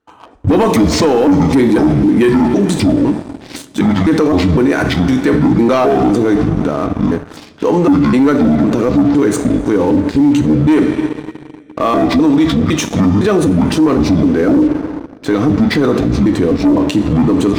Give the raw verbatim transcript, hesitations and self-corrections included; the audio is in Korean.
너밖에 없어. 이렇게 얘 꽁트 좀 죽겠다고 하는 분이 안 죽기 때문인가 이런 생각이 듭니다. 네. 좀 더 인간 다가갈 필요가 있고요. 김기훈님, 아 저는 우리 축구 시장에서 출마를 주는데요. 제가 한 부캐가 당첨이 되어서 기분이 넘쳐서